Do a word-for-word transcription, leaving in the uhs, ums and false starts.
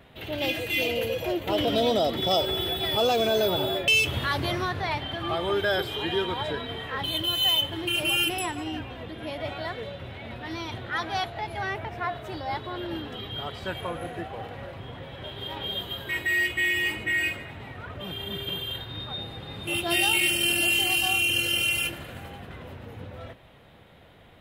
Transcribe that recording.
চলে এসেছে আচ্ছা নেবো না থাক ভালো লাগবে না লাগবে না আগের মতো একদম পাগল ড্যাশ ভিডিও করছে আগের মতো একদমই টেস্ট নেই আমি একটু খেয়ে দেখলাম মানে আগে একটা কেমন একটা স্বাদ ছিল এখন কাটসাট পাউডার দিয়ে করে চলো